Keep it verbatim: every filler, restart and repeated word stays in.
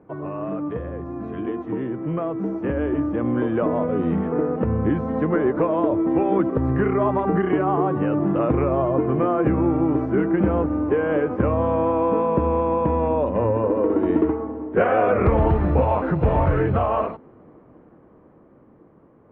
Опять летит над всей землей, из тьмы пусть громом грянет, да разною сыкнет стезей. Перун бог воина.